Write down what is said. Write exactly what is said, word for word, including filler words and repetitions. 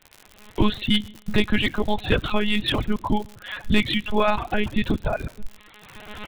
Aussi, dès que j'ai commencé à travailler sur Yoko, l'exutoire a été total.